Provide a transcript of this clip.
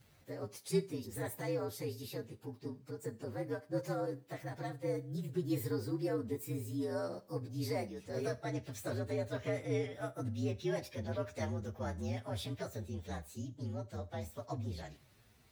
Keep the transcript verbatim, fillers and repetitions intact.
te odczyty wzrastają o sześćdziesiąt punktu procentowego, no to tak naprawdę nikt by nie zrozumiał decyzji o obniżeniu. To, no to ja... panie profesorze, to ja trochę y, odbiję piłeczkę. No rok temu dokładnie osiem procent inflacji, mimo to państwo obniżali.